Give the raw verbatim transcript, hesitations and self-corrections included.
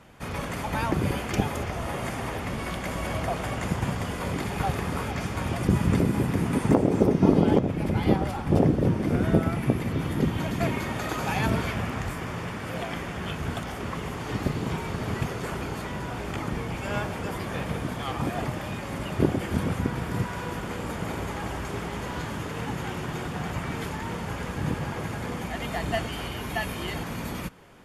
Tadi, tadi